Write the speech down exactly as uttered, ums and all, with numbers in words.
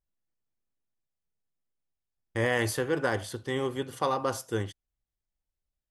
É, isso é verdade. Isso eu tenho ouvido falar bastante.